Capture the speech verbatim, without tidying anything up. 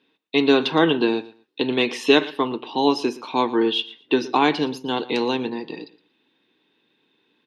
In the alternative, it may accept from the policy's coverage those items not eliminated.